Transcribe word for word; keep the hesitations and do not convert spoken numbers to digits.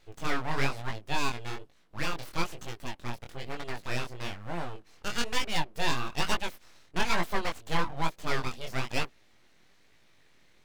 until we realized what he did, and then real discussion can take place between him and those guys in that room. And, and maybe I did. I, I just, maybe there was so much guilt with him that he's like, yep,